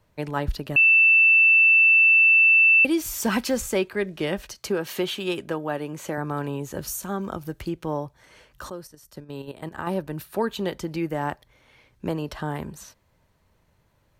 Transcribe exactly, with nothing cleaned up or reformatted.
life together. It is such a sacred gift to officiate the wedding ceremonies of some of the people closest to me, and I have been fortunate to do that many times.